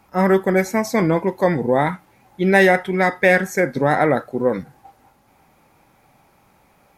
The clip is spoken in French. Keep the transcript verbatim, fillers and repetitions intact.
En reconnaissant son oncle comme roi, Inayatullah perd ses droits à la couronne.